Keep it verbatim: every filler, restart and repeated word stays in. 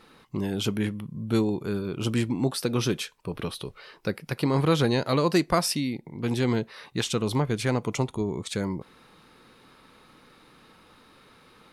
żebyś był, żebyś mógł z tego żyć po prostu. Tak, takie mam wrażenie, ale o tej pasji będziemy jeszcze rozmawiać. Ja na początku chciałem